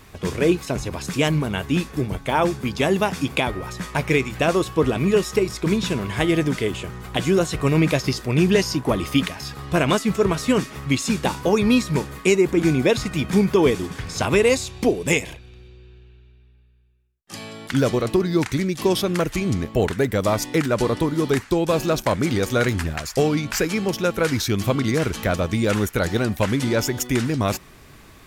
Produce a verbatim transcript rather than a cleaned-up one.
Torrey, San Sebastián, Manatí, Humacao, Villalba y Caguas, acreditados por la Middle States Commission on Higher Education. Ayudas económicas disponibles si cualificas. Para más información, visita hoy mismo e d p university punto e d u. Saber es poder. Laboratorio Clínico San Martín, por décadas el laboratorio de todas las familias lareñas. Hoy seguimos la tradición familiar. Cada día nuestra gran familia se extiende más